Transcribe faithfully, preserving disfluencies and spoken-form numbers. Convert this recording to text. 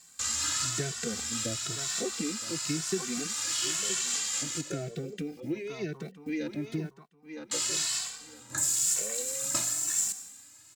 D'accord, d'accord. Ok, ok, c'est bien. En tout cas, à tantôt. Oui, oui, à tantôt. Oui, à tantôt. Oui, à tantôt.